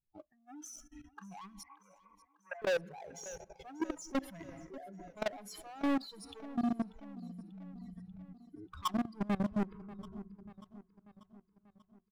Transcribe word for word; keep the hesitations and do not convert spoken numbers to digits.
I ask for advice. One that's different, but as far as just commenting on